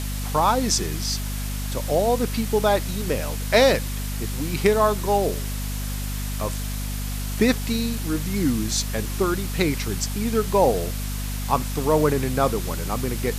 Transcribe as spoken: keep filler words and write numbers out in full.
prizes to all the people that emailed. And if we hit our goal of fifty reviews and thirty patrons, either goal, I'm throwing in another one, and I'm going to get